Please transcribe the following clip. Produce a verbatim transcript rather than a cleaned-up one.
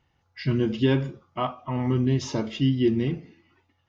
Geneviève a emmené sa fille aînée.